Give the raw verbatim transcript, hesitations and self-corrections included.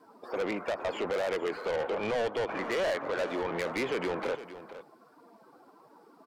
La nostra vita fa superare questo nodo. L'idea è quella di un, a mio avviso, di un